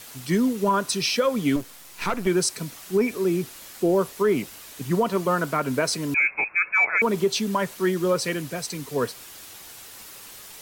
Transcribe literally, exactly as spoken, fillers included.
do want to show you how to do this completely for free. If you want to learn about investing in, I want to get you my free real estate investing course.